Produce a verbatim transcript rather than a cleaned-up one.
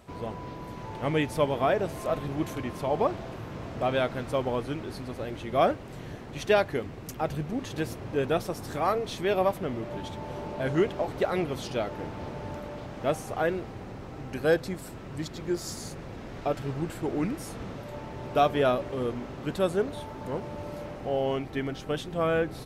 So. Dann haben wir die Zauberei, das ist das Attribut für die Zauber. Da wir ja kein Zauberer sind, ist uns das eigentlich egal. Die Stärke. Attribut, des, äh, das das Tragen schwerer Waffen ermöglicht. Erhöht auch die Angriffsstärke. Das ist ein relativ wichtiges Attribut für uns, da wir ähm, Ritter sind. Ne? Und dementsprechend halt